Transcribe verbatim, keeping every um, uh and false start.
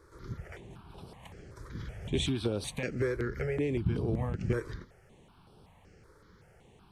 Just use a step bit, or I mean any bit will work, but